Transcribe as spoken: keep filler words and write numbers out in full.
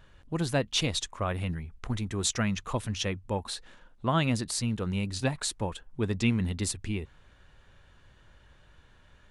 "What is that chest?" cried Henry, pointing to a strange coffin-shaped box, lying as it seemed on the exact spot where the demon had disappeared.